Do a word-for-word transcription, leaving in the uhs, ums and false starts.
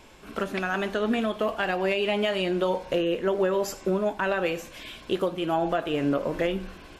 aproximadamente dos minutos. Ahora voy a ir añadiendo eh, los huevos uno a la vez y continuamos batiendo, ¿ok?